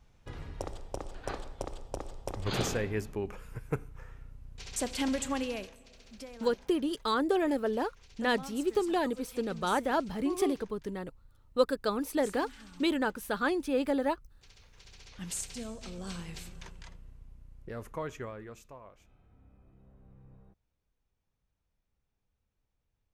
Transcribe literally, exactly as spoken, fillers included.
What to say, here's boob. September twenty-eighth. ఒత్తిడి, ఆందోళన వల్ల నా జీవితంలో అనిపిస్తున్న బాధ భరించలేకపోతున్నాను. ఒక కౌన్సిలర్గా మీరు నాకు సహాయం చేయగలరా? I'm still alive. Yeah, of course you are. You're stars.